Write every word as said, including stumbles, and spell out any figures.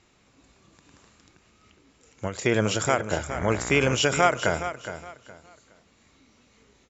мультфильм жихарка мультфильм жихарка